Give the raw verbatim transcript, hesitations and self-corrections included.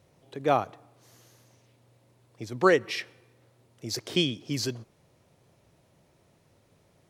to God. He's a bridge. He's a key. He's a